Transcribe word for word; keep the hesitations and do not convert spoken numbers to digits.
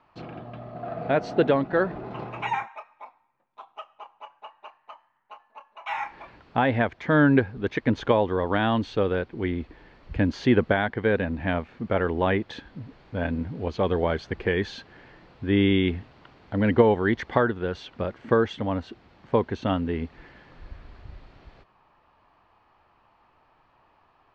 That's the dunker. I have turned the chicken scalder around so that we can see the back of it and have better light than was otherwise the case. The I'm going to go over each part of this, but first I want to focus on the